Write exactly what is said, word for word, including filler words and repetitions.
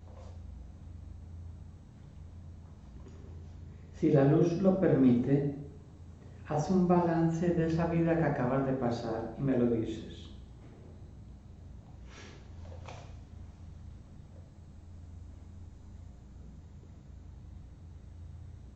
Si la luz lo permite, haz un balance de esa vida que acabas de pasar y me lo dices.